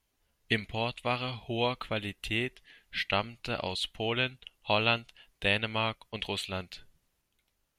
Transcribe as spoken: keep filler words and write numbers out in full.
Importware hoher Qualität stammte aus Polen, Holland, Dänemark und Russland.